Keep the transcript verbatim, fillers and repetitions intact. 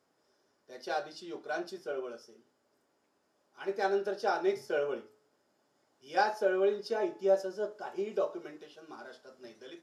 त्याच्या आधीची युक्रांची चळवळ असेल आणि त्यानंतरच्या अनेक चळवळी, या चळवळींच्या इतिहासाचं काही डॉक्युमेंटेशन महाराष्ट्रात नाही. दलित